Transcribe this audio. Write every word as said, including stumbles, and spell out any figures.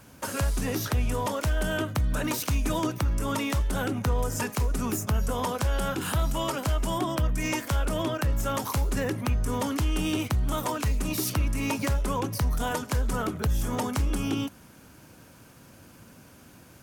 خطش خیارم من ایشکی یا تو دنیا انداز تو دوست ندارم هوار هوار بیقرارتم خودت میدونی محال ایشکی دیگر رو تو قلب من بشونی